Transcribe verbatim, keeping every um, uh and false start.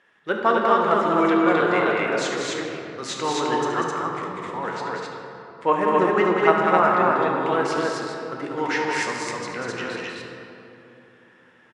Limpalapal hath lured a melody at the stream, the stolen its outcome from the forest. For him the wind hath cried in blesses, and the ocean sung its dirges.